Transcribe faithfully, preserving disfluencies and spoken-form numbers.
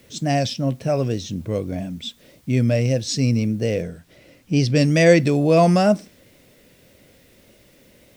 national television programs. You may have seen him there. He's been married to Wilma